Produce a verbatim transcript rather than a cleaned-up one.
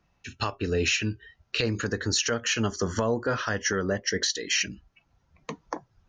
of population came for the construction of the Volga hydroelectric station.